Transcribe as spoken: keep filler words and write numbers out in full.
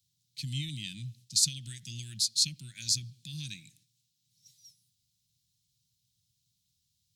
communion, to celebrate the Lord's Supper as a body.